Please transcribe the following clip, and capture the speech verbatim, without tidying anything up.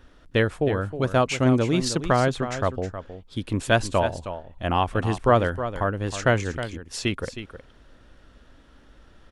Therefore, without showing the least surprise or trouble, he confessed all, and offered his brother part of his treasure to keep the secret.